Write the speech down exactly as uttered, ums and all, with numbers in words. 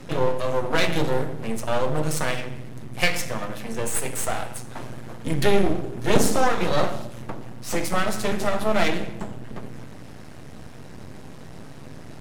of a regular means all of them are the same hexagon, which means there's six sides. You do this formula, six minus two times one hundred eighty,